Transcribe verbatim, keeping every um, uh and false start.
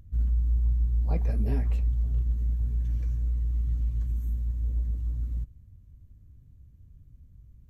I like that neck.